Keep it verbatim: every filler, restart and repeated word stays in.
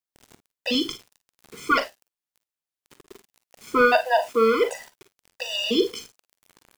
eight, foot, foot, foot, eight,